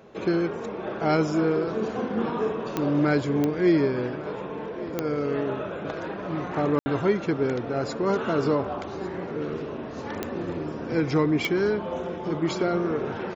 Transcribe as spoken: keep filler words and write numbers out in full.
که از مجموعه پرونده هایی که به دستگاه قضا ارجاع میشه بیشتر